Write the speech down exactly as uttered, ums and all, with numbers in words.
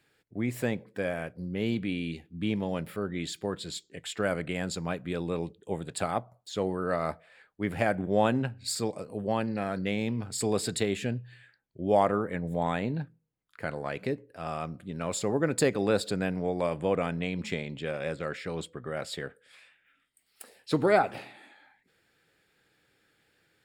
We think that maybe B M O and Fergie's sports extravaganza might be a little over the top. So we're uh, we've had one one uh, name solicitation, water and wine. Kind of like it, um, you know. So we're going to take a list and then we'll uh, vote on name change uh, as our shows progress here. So Brad,